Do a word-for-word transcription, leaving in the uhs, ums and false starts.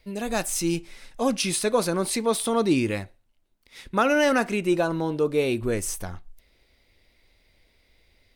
Ragazzi, oggi queste cose non si possono dire. Ma non è una critica al mondo gay questa.